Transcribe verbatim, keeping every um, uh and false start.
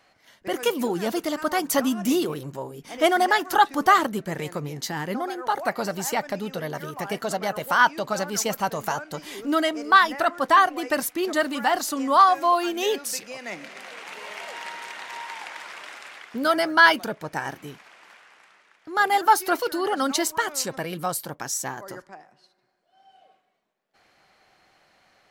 Perché voi avete la potenza di Dio in voi e non è mai troppo tardi per ricominciare. Non importa cosa vi sia accaduto nella vita, che cosa abbiate fatto, cosa vi sia stato fatto. Non è mai troppo tardi per spingervi verso un nuovo inizio. Non è mai troppo tardi. Ma nel vostro futuro non c'è spazio per il vostro passato.